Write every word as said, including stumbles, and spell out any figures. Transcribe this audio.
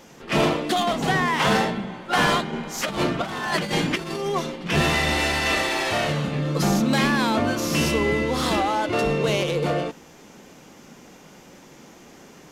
'cause I found somebody new. A smile that's so hard to wear.